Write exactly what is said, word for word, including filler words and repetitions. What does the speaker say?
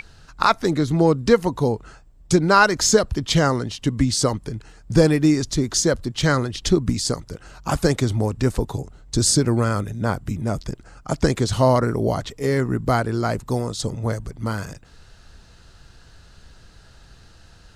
I think it's more difficult to not accept the challenge to be something than it is to accept the challenge to be something. I think it's more difficult to sit around and not be nothing. I think it's harder to watch everybody's life going somewhere but mine.